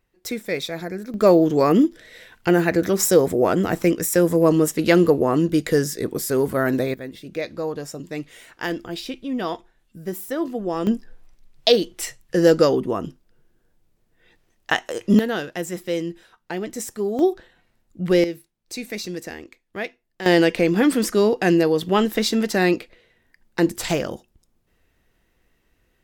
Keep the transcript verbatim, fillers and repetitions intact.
two fish. I had a little gold one and I had a little silver one. I think the silver one was the younger one because it was silver and they eventually get gold or something. And I shit you not, the silver one ate the gold one. Uh, no, no, as if in, I went to school with two fish in the tank, right? And I came home from school and there was one fish in the tank and a tail.